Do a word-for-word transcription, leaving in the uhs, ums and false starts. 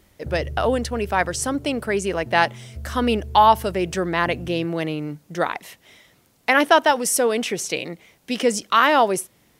but oh and twenty-five or something crazy like that, coming off of a dramatic game-winning drive. And I thought that was so interesting because I always